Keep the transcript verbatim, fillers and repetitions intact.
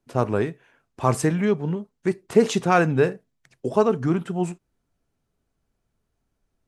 tarlayı. Parselliyor bunu ve tel çit halinde o kadar görüntü bozuk